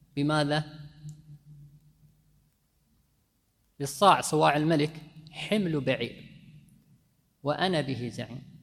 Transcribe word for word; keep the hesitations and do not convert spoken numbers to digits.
بماذا؟ بالصاع صواع الملك حمل بعير وأنا به زعيم.